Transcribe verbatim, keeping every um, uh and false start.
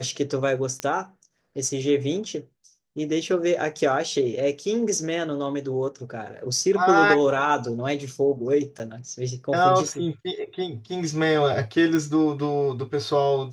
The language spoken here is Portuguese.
acho que tu vai gostar, esse G vinte. E deixa eu ver, aqui, ó, achei. É Kingsman o nome do outro, cara. O Círculo ah, Dourado, não é de fogo. Eita, não, se confundir. Não, sim, Kingsman, aqueles do, do, do pessoal